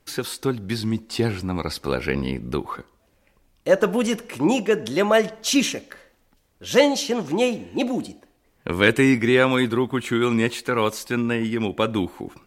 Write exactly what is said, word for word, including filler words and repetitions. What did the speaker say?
в столь безмятежном расположении духа. Это будет книга для мальчишек. Женщин в ней не будет. В этой игре мой друг учуял нечто родственное ему по духу.